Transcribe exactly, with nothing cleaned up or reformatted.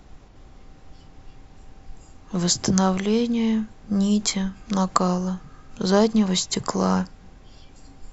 восстановление нити накала заднего стекла